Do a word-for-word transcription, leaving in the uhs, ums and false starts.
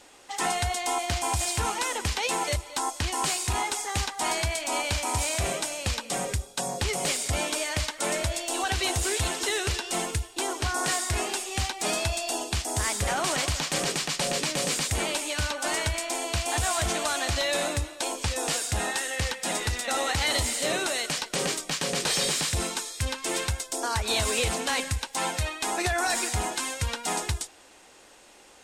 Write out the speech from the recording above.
Yeah, we here tonight. We got a rocket.